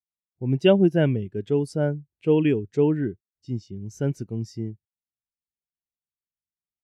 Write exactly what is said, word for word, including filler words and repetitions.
我们将会在每个周三、周六、周日进行三次更新。